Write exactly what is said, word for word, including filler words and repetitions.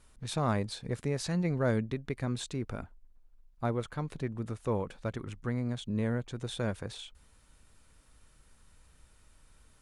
Besides, if the ascending road did become steeper, I was comforted with the thought that it was bringing us nearer to the surface.